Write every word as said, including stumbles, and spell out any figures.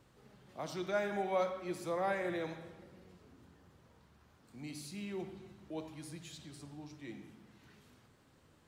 ожидаемого Израилем Мессию от языческих заблуждений.